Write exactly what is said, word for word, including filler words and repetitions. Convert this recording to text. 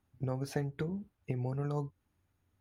Novecento, a monologue